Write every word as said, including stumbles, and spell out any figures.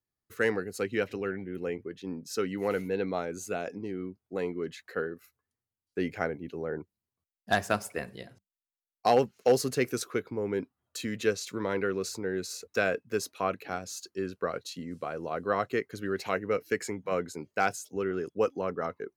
framework. It's like you have to learn a new language, and so you want to minimize that new language curve that you kind of need to learn. I understand, yeah. I'll also take this quick moment to just remind our listeners that this podcast is brought to you by LogRocket, because we were talking about fixing bugs, and that's literally what LogRocket